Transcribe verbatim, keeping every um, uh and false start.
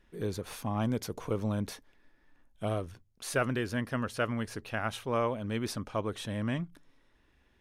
is a fine that's equivalent of seven days income or seven weeks of cash flow and maybe some public shaming.